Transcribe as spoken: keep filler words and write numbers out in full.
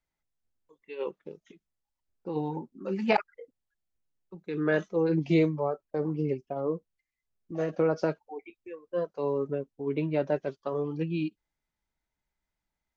Okay okay okay. तो मतलब क्या? ओके, मैं तो गेम बहुत कम खेलता हूँ। मैं थोड़ा सा कोडिंग पे हूँ ना, तो मैं कोडिंग ज्यादा करता हूँ मतलब कि